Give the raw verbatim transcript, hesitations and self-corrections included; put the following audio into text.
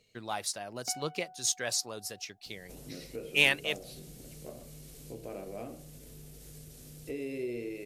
your lifestyle. Let's look at the stress loads that you're carrying. And if